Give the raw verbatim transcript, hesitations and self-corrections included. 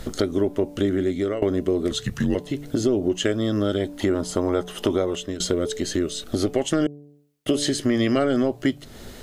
група привилегировани български пилоти за обучение на реактивен самолет в тогавашния Съветски съюз. Започнали си с минимален опит